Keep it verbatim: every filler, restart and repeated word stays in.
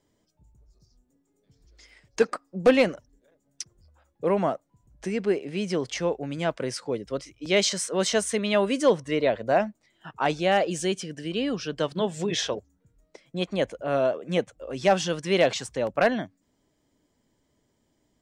Так, блин, Рома, ты бы видел, что у меня происходит. Вот я сейчас, вот сейчас ты меня увидел в дверях, да? А я из этих дверей уже давно вышел. Нет, нет, э, нет, я уже в дверях сейчас стоял, правильно?